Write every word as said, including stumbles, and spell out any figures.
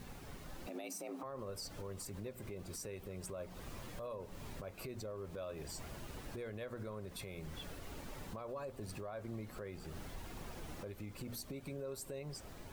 It may seem harmless or insignificant to say things like, "Oh, my kids are rebellious. They are never going to change. My wife is driving me crazy." But if you keep speaking those things,